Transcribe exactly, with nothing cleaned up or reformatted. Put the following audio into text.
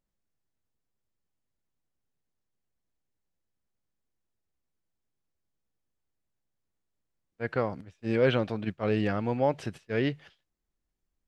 D'accord, mais c'est ouais, j'ai entendu parler il y a un moment de cette série.